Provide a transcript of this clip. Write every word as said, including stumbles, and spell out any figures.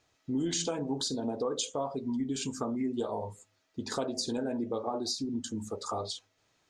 Mühlstein wuchs in einer deutschsprachigen jüdischen Familie auf, die traditionell ein liberales Judentum vertrat.